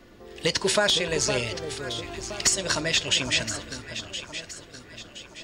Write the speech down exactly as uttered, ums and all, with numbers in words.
לתקופה של איזה עשרים וחמש שלושים שנה.